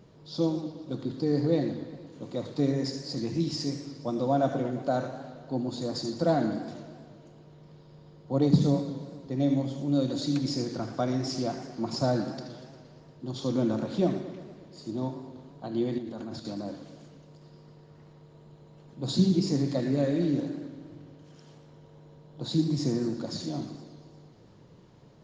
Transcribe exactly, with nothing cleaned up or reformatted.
son lo que ustedes ven, lo que a ustedes se les dice cuando van a preguntar cómo se hace un trámite. Por eso tenemos uno de los índices de transparencia más altos, no solo en la región, sino a nivel internacional. Los índices de calidad de vida, los índices de educación,